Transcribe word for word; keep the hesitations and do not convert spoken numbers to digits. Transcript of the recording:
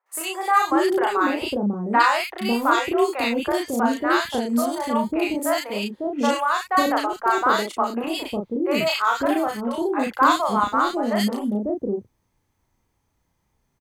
સિંગના મલ પ્રમાણે ડાયટરી ફાઇટોકેમિકલ્સ પરના સંશોધનો કેન્સરને શરૂઆતના તબક્કામાં જ પકડીને તેને આગળ વધતું અટકાવવામાં મદદરૂપ